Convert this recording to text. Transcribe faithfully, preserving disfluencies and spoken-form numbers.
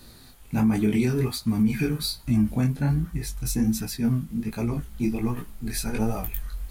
La mayoría de los mamíferos encuentran esta sensación de calor y dolor desagradable.